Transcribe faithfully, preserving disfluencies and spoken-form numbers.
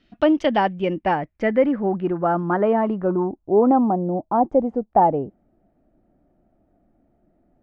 ಪ್ರಪಂಚದಾದ್ಯಂತ ಚದರಿ ಹೋಗಿರುವ ಮಲಯಾಳಿಗಳು ಓಣಂ ಅನ್ನು ಆಚರಿಸುತ್ತಾರೆ.